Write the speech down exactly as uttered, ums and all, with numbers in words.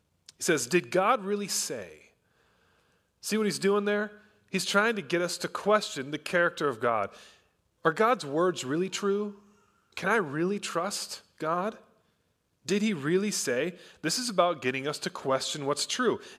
He says, did God really say? See what he's doing there? He's trying to get us to question the character of God. Are God's words really true? Can I really trust God? Did he really say? This is about getting us to question what's true.